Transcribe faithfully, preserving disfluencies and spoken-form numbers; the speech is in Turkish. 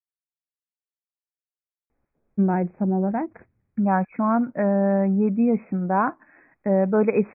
yaşındaydı tam olarak. Ya şu an e, yedi yaşında. E, böyle